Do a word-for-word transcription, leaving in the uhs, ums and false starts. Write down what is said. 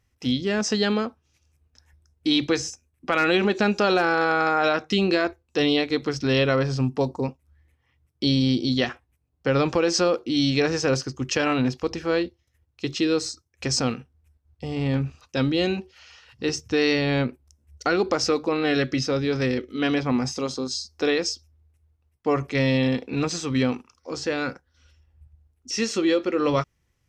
Tilla se llama. Y pues para no irme tanto a la, a la tinga, tenía que pues leer a veces un poco. Y, y ya. Perdón por eso. Y gracias a los que escucharon en Spotify. Qué chidos que son. Eh, también, este... algo pasó con el episodio de Memes Mamastrosos tres. Porque no se subió. O sea, sí se subió, pero lo bajó.